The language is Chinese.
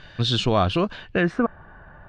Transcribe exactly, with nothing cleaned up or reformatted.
是说啊，说呃司法